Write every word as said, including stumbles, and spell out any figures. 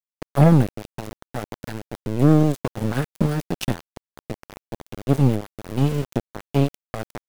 only can use or maximize the chance, giving you what you need to create